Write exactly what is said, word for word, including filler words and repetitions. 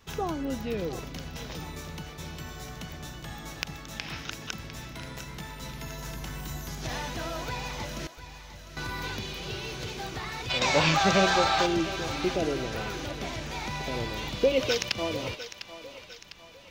Song will do. Finish it! Oh no.